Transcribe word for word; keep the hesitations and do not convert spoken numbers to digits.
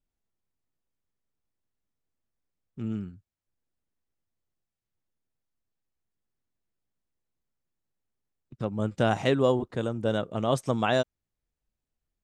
امم. طب ما انت حلو قوي الكلام ده. انا انا اصلا معايا